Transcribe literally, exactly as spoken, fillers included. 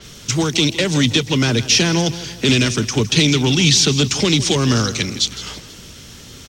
working every diplomatic channel in an effort to obtain the release of the twenty-four Americans.